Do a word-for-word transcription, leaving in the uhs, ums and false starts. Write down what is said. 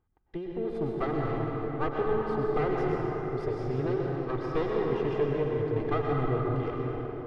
टीपू सुल्तान ने ऑटोमन सुल्तान से उसे सीने और सैन्य विशेषज्ञ बनने का अनुरोध किया।